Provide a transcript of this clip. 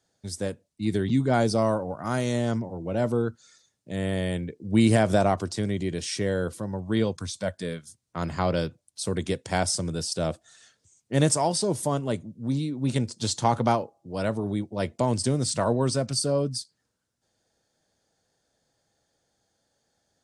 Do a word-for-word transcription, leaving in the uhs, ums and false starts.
that either you guys are or I am or whatever. And we have that opportunity to share from a real perspective on how to sort of get past some of this stuff. And it's also fun. Like we, we can just talk about whatever we like. Bones doing the Star Wars episodes.